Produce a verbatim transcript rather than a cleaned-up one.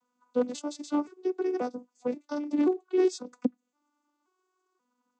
donde su asesor de pregrado fue Andrew Gleason.